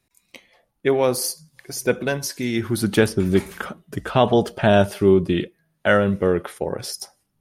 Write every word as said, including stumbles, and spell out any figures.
It was Steblinski who suggested the the cobbled path through the Arenberg forest.